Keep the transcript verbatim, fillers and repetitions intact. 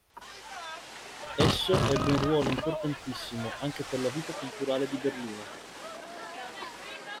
Esso ebbe un ruolo importantissimo anche per la vita culturale di Berlino.